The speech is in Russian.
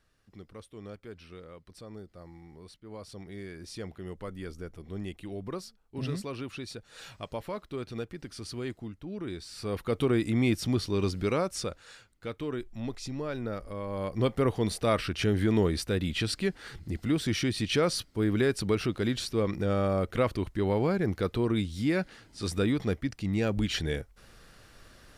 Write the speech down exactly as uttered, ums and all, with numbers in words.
простой, но опять же, пацаны там с пивасом и семками у подъезда, это, ну, некий образ уже mm-hmm. сложившийся, а по факту это напиток со своей культурой, с, в которой имеет смысл разбираться, который максимально, э, ну, во-первых, он старше, чем вино исторически, и плюс еще сейчас появляется большое количество э, крафтовых пивоварен, которые создают напитки необычные.